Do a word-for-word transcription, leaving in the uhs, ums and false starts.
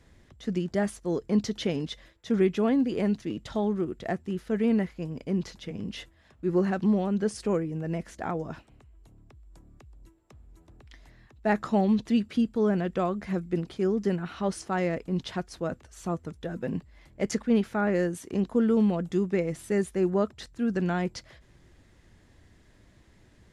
to the Dasville interchange to rejoin the N three toll route at the Vereeniging interchange. We will have more on this story in the next hour. Back home, three people and a dog have been killed in a house fire in Chatsworth, south of Durban. eThekwini Fires in Nkulumo Dube says they worked through the night